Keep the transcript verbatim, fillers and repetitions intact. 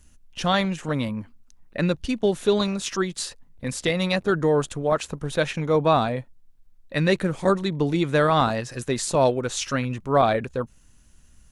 chimes ringing, and the people filling the streets and standing at their doors to watch the procession go by, and they could hardly believe their eyes as they saw what a strange bride their